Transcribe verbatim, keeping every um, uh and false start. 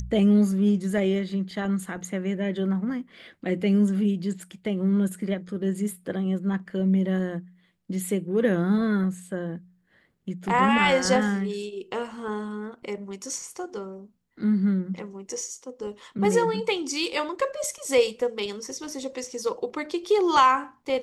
Tem uns vídeos aí, a gente já não sabe se é verdade ou não, né? Mas tem uns vídeos que tem umas criaturas estranhas na câmera de segurança e tudo Ah, eu já mais. vi. Aham. É muito assustador. Uhum. É muito assustador. Mas eu não Medo. entendi, eu nunca pesquisei também. Eu não sei se você já pesquisou o porquê que lá